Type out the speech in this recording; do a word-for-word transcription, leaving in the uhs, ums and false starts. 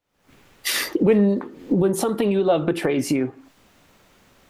When when something you love betrays you,